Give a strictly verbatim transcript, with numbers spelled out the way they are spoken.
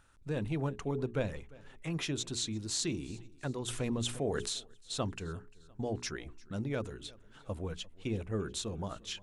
Then he went toward the bay, anxious to see the sea and those famous forts, Sumter, Moultrie, and the others, of which he had heard so much.